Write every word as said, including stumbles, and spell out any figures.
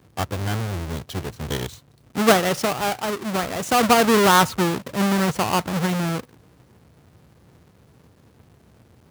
Oppenheimer, or we went two different days? Right, I saw I, I right I saw Barbie last week, and then I saw Oppenheimer